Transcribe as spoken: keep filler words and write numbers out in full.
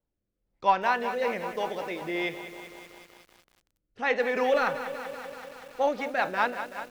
ก่อนหน้านี้ก็ยังเห็นของตัวปกติดีใครจะไปรู้ล่ะเพราะเขาคิดแบบนั้น